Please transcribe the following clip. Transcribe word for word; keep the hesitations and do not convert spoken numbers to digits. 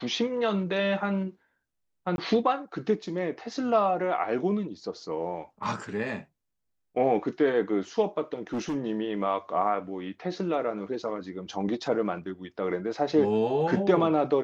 구십 년대 한 한 후반 그때쯤에 테슬라를 알고는 있었어. 아, 그래? 어, 그때 그 수업 받던 교수님이 막, 아, 뭐 이 테슬라라는 회사가 지금 전기차를 만들고 있다 그랬는데 사실 그때만 오, 하더라도